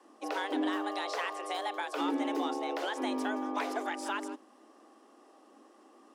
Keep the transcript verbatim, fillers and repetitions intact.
He's burned up alive, I got shots until it burns. Often in Boston, bloodstained turf, white to red socks.